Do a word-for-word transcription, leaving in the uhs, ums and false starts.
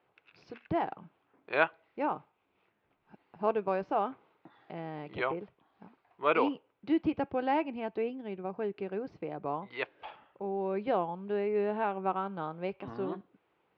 Så där. Ja. Ja. Hörde du vad jag sa? Eh, Kapil? Ja. Vadå? In- du tittar på lägenhet och Ingrid var sjuk i rosfeber. Japp. Och Jörn, du är ju här varannan vecka mm. så